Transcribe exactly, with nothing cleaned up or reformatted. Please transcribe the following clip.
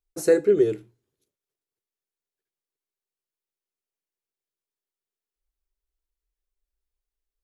série primeiro.